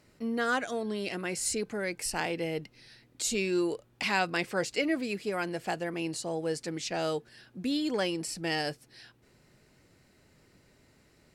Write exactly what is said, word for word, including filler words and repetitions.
not only am I super excited to have my first interview here on the Feather Mane Soul Wisdom Show be Lane Smith,